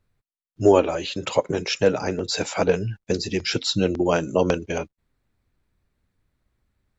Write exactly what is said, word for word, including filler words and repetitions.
Moorleichen trocknen schnell ein und zerfallen, wenn sie dem schützenden Moor entnommen werden.